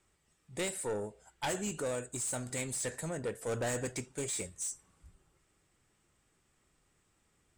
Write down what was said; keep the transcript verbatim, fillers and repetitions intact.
Therefore, I V guard is sometimes recommended for diabetic patients.